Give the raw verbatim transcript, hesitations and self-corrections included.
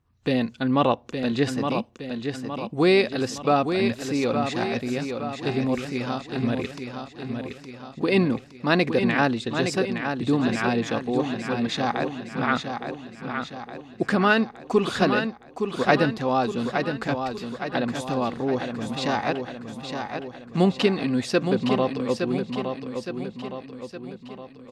بين المرض بين الجسدي, المرض بين الجسدي والأسباب النفسية والمشاعرية اللي يمر فيها المريض, وإنه ما نقدر نعالج الجسد بدون ما نعالج الروح والمشاعر معه, وكمان كل خلل وعدم توازن وعدم كبت على مستوى الروح والمشاعر ممكن إنه يسبب مرض عضوي.